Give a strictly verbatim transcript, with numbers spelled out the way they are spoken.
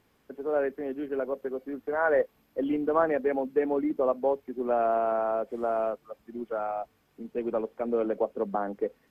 la lezione dei giudici della Corte Costituzionale e l'indomani abbiamo demolito la Boschi sulla, sulla, sulla sfiducia in seguito allo scandalo delle quattro banche.